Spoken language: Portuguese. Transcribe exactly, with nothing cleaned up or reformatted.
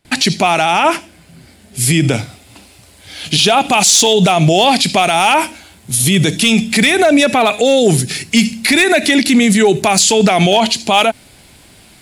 para a vida. Já passou da morte para a vida. Quem crê na minha palavra, ouve e crê naquele que me enviou, passou da morte para